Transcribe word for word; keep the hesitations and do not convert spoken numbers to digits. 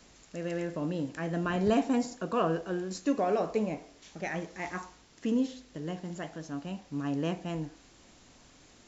wait wait wait for me I the my left hand s- got a, a still got a lot of thing eh okay I I I finish the left hand side first okay my left hand